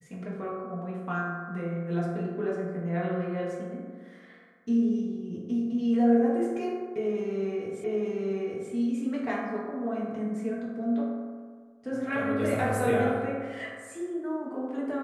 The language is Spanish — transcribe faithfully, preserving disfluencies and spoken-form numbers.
siempre fueron como muy fan de de las películas en general o de ir al cine. Y y y la verdad es que, eh, eh, sí sí me cansó como en en cierto punto. Entonces, Claro, ya realmente, está actualmente, hastiada. sí, no, completamente.